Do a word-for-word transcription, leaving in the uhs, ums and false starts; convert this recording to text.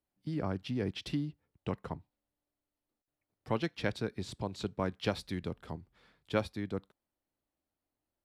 E I G H T dot com. Project Chatter is sponsored by Just Do dot com. Just Do dot com